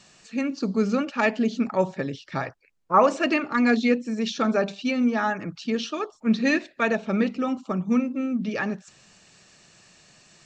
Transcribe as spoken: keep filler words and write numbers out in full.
hin zu gesundheitlichen Auffälligkeiten. Außerdem engagiert sie sich schon seit vielen Jahren im Tierschutz und hilft bei der Vermittlung von Hunden, die eine